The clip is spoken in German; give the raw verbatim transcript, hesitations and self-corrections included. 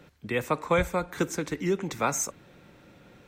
Der Verkäufer kritzelte irgendwas